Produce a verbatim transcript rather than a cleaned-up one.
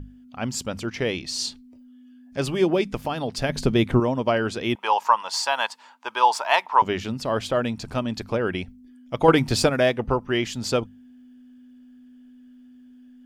I'm Spencer Chase. As we await the final text of a coronavirus aid bill from the Senate, the bill's ag provisions are starting to come into clarity. According to Senate Ag Appropriations Sub